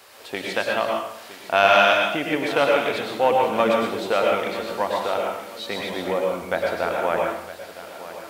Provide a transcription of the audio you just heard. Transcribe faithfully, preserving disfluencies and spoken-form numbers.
to set up. Uh, a few people surfing it as a quad, but most people surfing it as a thruster seems to be working better that way.